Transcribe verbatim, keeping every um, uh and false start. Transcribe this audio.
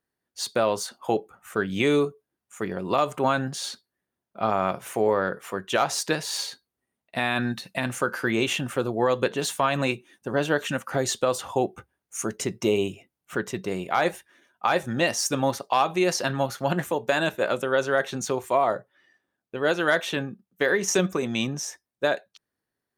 spells hope for you, for your loved ones, uh, for for justice, and and for creation, for the world. But just finally, the resurrection of Christ spells hope for today, for today. I've I've missed the most obvious and most wonderful benefit of the resurrection so far. The resurrection very simply means that